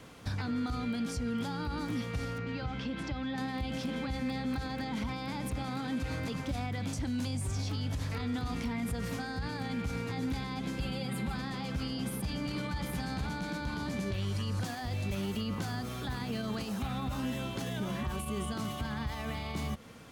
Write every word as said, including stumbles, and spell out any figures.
A moment too long. Your kids don't like it when their mother has gone. They get up to mischief and all kinds of fun, and that is why we sing you a song. Ladybug, ladybug, fly away home. Your house is on fire and